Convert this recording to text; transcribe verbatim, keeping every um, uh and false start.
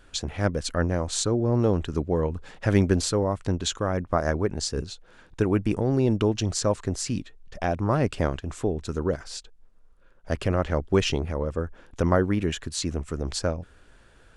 and habits are now so well known to the world, having been so often described by eyewitnesses, that it would be only indulging self-conceit to add my account in full to the rest. I cannot help wishing, however, that my readers could see them for themselves.